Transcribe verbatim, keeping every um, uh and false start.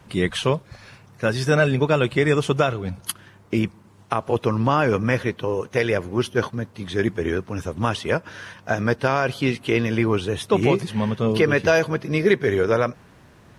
εκεί έξω. Θα ζήσετε ένα ελληνικό καλοκαίρι εδώ στο Ντάρουιν. Η... Από τον Μάιο μέχρι το τέλη Αυγούστου έχουμε την ξερή περίοδο που είναι θαυμάσια. Ε, μετά αρχίζει και είναι λίγο ζεστή. Το πότισμα με το... Και μετά έχουμε την υγρή περίοδο. Αλλά